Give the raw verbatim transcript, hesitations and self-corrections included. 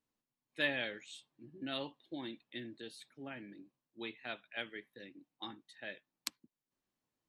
There's no point in disclaiming we have everything on tape.